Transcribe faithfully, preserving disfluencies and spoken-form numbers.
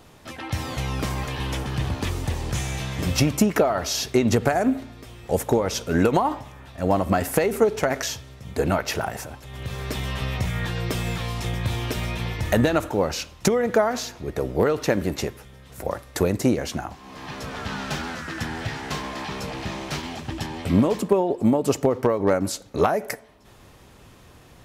G T cars in Japan, of course Le Mans, and one of my favorite tracks, the Nordschleife. And then of course touring cars with the World Championship for twenty years now. Multiple motorsport programs like